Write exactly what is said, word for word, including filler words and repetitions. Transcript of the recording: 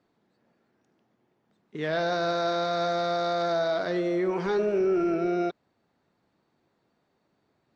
يا أيها الناس